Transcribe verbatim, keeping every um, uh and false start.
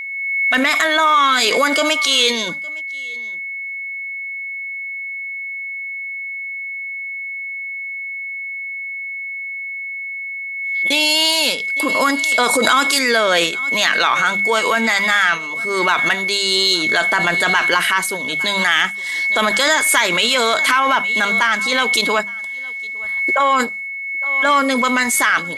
มันไม่อร่อยอ้วนก็ไม่กินนี่คุณอ้วนเออคุณอ้อกินเลยเนี่ยหล่อฮังกล้วยอ้วนแนะนำคือแบบมันดีแล้วแต่มันจะแบบราคาสูงนิดนึงนะแต่มันก็จะใส่ไม่เยอะเท่าแบบน้ำตาลที่เรากินทุกวันโลโลหนึ่งประมาณสามถึง